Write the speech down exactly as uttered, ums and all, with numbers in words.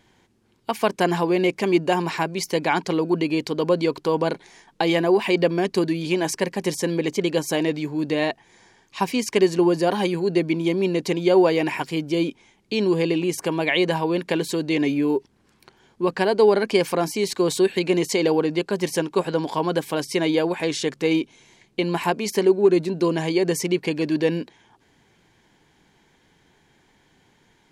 afartan haweeney ka mid ah maxaabiista gacanta lagu dhigay toddobadii Oktoobar ayaana waxay dhammaantoodu yihiin askar ka tirsan militariga Saynad Yuhuuda. xafiiska ra'iisul wasaaraha Yuhuuda Benjamin Netanyahu ayaana xaqiijiyay inuu helay liiska magacyada haweenka la soo deenayo. wakaalada wararka ee Faransiiska oo soo xiganaysa ila wareedyo ka tirsan kooxda muqaawamada Falastiin ayaa waxay sheegtay in maxaabiista lagu wareejin doono hay'adda saliibka gaduudan